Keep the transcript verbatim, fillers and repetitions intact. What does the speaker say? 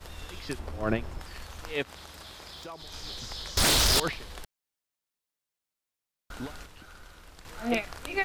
in the morning if someone abortion. Like, okay.